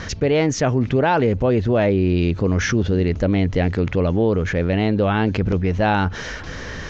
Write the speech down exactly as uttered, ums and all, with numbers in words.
esperienza culturale, poi tu hai conosciuto direttamente anche il tuo lavoro, cioè venendo anche proprietà